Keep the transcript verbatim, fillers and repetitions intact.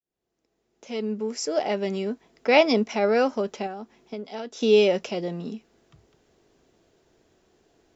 Tembusu Avenue, Grand Imperial Hotel and L T A Academy